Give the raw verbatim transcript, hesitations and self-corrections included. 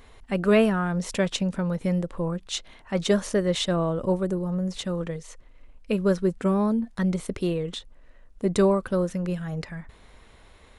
A grey arm stretching from within the porch adjusted a shawl over the woman's shoulders. It was withdrawn and disappeared, the door closing behind her.